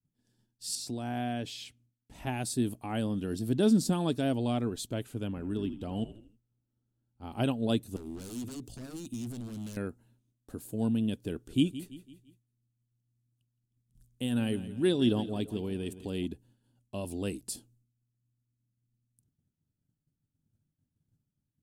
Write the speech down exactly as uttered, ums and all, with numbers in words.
slash passive Islanders. If it doesn't sound like I have a lot of respect for them, I really don't. Uh, I don't like the way they play, even when they're performing at their peak. And I really don't like the way they've played of late.